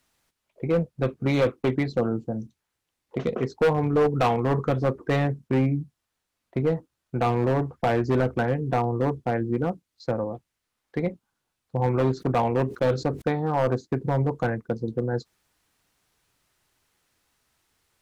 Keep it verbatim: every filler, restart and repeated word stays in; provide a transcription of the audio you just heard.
ठीक है, the free FTP solution. ठीक है, इसको हम लोग डाउनलोड कर सकते हैं फ्री। ठीक है, डाउनलोड फाइलजीला क्लाइंट, डाउनलोड फाइलजीला सर्वर। ठीक है, तो हम लोग इसको डाउनलोड कर सकते हैं और इसके थ्रू हम लोग कनेक्ट कर सकते हैं। मैं